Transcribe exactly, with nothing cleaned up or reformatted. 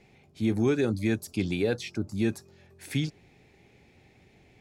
Hier wurde und wird gelehrt, studiert, viel